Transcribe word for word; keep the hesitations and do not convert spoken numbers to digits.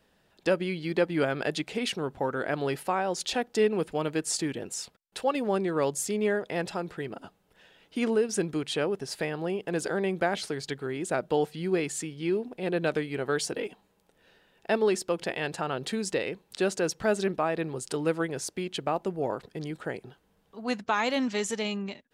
W U W M education reporter Emily Files checked in with one of its students, twenty-one-year-old senior Anton Prima. He lives in Bucha with his family and is earning bachelor's degrees at both U A C U and another university. Emily spoke to Anton on Tuesday, just as President Biden was delivering a speech about the war in Ukraine. With Biden visiting